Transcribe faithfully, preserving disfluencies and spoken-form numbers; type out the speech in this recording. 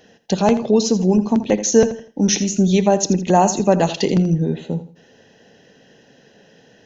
Drei große Wohnkomplexe umschließen jeweils mit Glas überdachte Innenhöfe.